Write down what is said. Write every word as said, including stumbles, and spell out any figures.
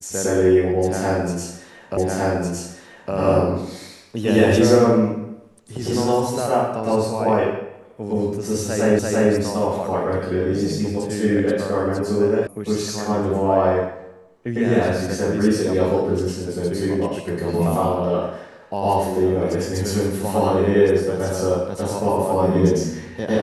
Steady, holds hands, holds hands. Um, yeah, yeah, he's um, he's, he's an artist that does quite, well, does the same, same stuff quite regularly. He's, he's not too experimental with it, which is kind of why, yeah, as you said, recently I've not been listening to him too much because I found that after, you know, listening to him for five years, the better, better part of five years, yeah.